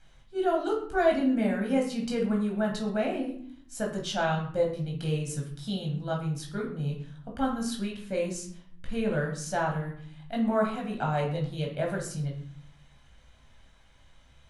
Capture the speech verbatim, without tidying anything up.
"You don't look bright and merry as you did when you went away," said the child, bending a gaze of keen, loving scrutiny upon the sweet face, paler, sadder, and more heavy-eyed than he had ever seen it